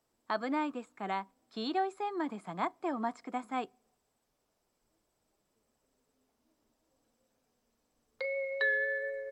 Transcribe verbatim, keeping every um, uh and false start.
危ないですから黄色い線まで下がってお待ちください。